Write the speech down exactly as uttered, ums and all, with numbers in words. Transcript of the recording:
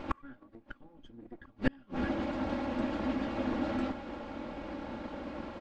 Wow, they called to me to come down.